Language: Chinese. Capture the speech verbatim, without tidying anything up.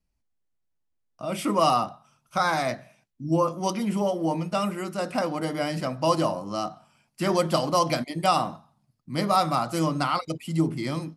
啊，是吧？嗨，我我跟你说，我们当时在泰国这边想包饺子，结果找不到擀面杖，没办法，最后拿了个啤酒瓶